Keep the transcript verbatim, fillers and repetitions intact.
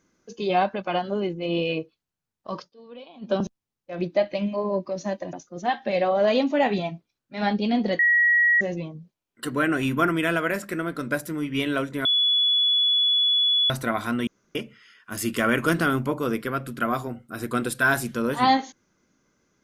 que llevaba preparando desde octubre, entonces ahorita tengo cosa tras cosa, pero de ahí en fuera bien, me mantiene entretenido, es bien. Qué bueno, y bueno, mira, la verdad es que no me contaste muy bien la última vez que estabas trabajando, ¿eh? Así que a ver, cuéntame un poco de qué va tu trabajo, hace cuánto estás y todo eso. Ah,